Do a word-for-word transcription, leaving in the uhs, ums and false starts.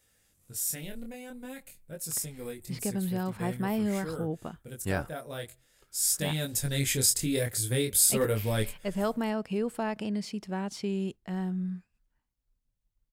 The Sandman mech? That's a single eighteen six fifty. Dus ik heb hem zelf. Hij heeft mij heel erg geholpen. But it's got that like Stan ja. Tenacious T X vapes sort ik, of like. Het helpt mij ook heel vaak in een situatie. Um,